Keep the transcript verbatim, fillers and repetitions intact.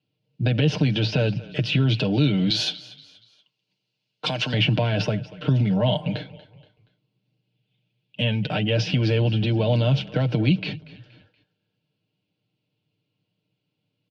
they basically just said, it's yours to lose. Confirmation bias, like, prove me wrong. And I guess he was able to do well enough throughout the week.